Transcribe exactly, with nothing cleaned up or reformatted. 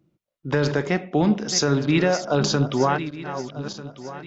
Des d'aquest punt s'albira el santuari.